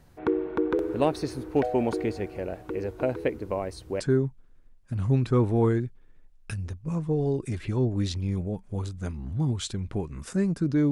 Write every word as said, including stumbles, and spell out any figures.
The Life Systems Portable Mosquito Killer is a perfect device where to and whom to avoid, and above all, if you always knew what was the most important thing to do,